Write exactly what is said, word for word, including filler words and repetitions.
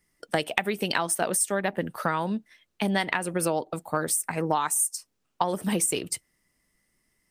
like everything else that was stored up in Chrome. And then as a result, of course, I lost all of my saved